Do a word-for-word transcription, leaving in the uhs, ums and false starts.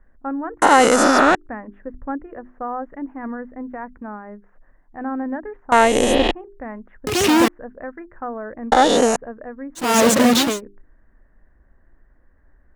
On one side is a workbench with plenty of saws and hammers and jackknives, and on another side is a paint bench with paints of every color and brushes of every size and shape.